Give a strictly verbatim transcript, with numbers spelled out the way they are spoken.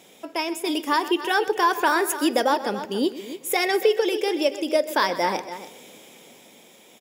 Times ने लिखा कि ट्रंप का फ्रांस की दवा कंपनी सैनोफी को लेकर व्यक्तिगत फायदा है।